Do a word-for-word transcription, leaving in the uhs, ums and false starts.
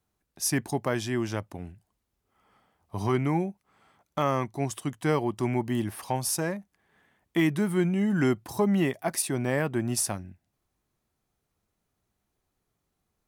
s'est propagé au Japon. Renault, un constructeur automobile français, est devenu le premier actionnaire de Nissan.